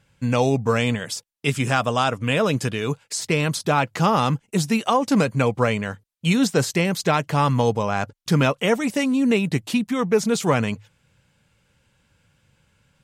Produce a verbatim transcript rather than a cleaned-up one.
No-brainers. If you have a lot of mailing to do, Stamps dot com is the ultimate no-brainer. Use the Stamps dot com mobile app to mail everything you need to keep your business running